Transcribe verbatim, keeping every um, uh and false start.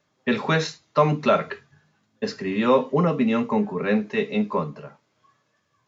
El juez Tom Clark escribió una opinión concurrente en contra.